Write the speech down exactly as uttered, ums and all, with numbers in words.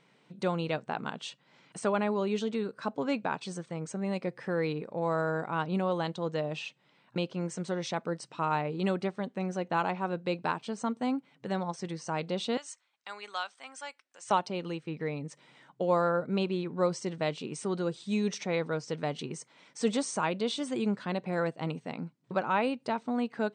don't eat out that much. So when I will usually do a couple of big batches of things, something like a curry or, uh, you know, a lentil dish, making some sort of shepherd's pie, you know, different things like that. I have a big batch of something, but then we'll also do side dishes. And we love things like sauteed leafy greens or maybe roasted veggies. So we'll do a huge tray of roasted veggies. So just side dishes that you can kind of pair with anything. But I definitely cook